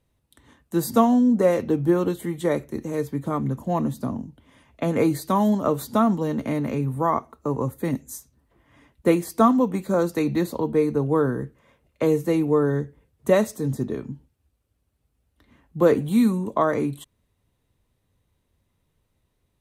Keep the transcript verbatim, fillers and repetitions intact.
The stone that the builders rejected has become the cornerstone, and a stone of stumbling and a rock of offense. They stumble because they disobey the word, as they were destined to do. But you are a